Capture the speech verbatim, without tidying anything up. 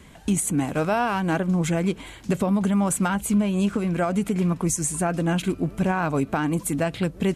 i smerova, a naravno u želji da pomognemo osmacima i njihovim roditeljima koji su se sada našli u pravoj panici, dakle pred